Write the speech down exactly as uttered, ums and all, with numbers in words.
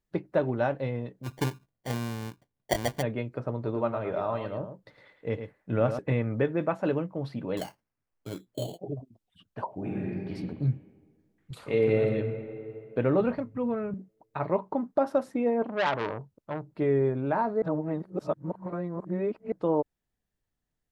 espectacular eh, en, en, aquí en Casa Ponte tú para Navidad, oye, ¿no? Eh, lo hace, en vez de pasa le ponen como ciruela. Oh, está exquisito. Eh, pero el otro ejemplo con el arroz con pasas sí es raro, aunque la de los arroz con todo